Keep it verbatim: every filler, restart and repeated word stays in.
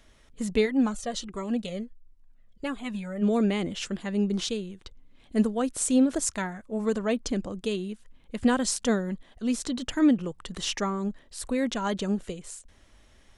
His beard and mustache had grown again, now heavier and more mannish from having been shaved, and the white seam of a scar over the right temple gave, if not a stern, at least a determined look to the strong, square-jawed young face.